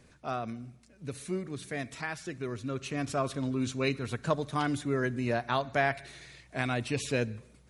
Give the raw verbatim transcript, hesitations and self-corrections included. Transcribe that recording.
Um, the food was fantastic. There was no chance I was going to lose weight. There's a couple times we were in the uh, Outback, and I just said,